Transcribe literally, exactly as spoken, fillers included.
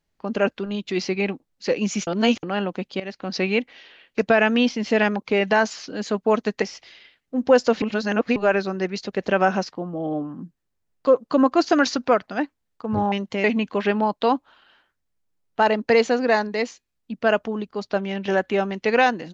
encontrar tu nicho y seguir, o sea, insistiendo, ¿no? En lo que quieres conseguir, que para mí, sinceramente, que das eh, soporte, te, un puesto fijo en los lugares donde he visto que trabajas como, co- como customer support, ¿no? ¿Eh? Como ente técnico remoto para empresas grandes y para públicos también relativamente grandes.